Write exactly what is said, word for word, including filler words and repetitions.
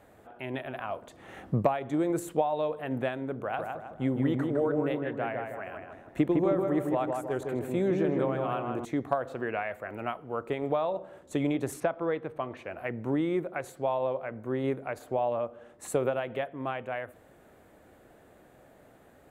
in and out. By doing the swallow and then the breath, you, you re-coordinate your diaphragm. People, People who have reflux, reflux there's confusion going on in the two parts of your diaphragm. They're not working well, so you need to separate the function. I breathe, I swallow, I breathe, I swallow, so that I get my diaphragm